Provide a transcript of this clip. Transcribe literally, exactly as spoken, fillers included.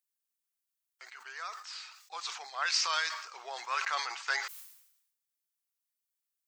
Thank you, Beat. Also from my side, a warm welcome and thank you.